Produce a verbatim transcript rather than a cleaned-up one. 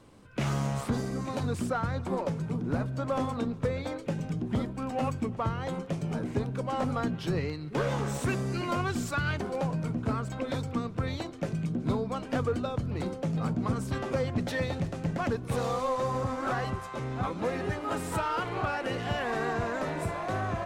Sitting on the sidewalk, left alone in pain. People walk me by, I think about my Jane. Sitting on the sidewalk, cars plays my brain. No one ever loved me like my sweet baby Jane. But it's alright, I'm waiting for somebody else.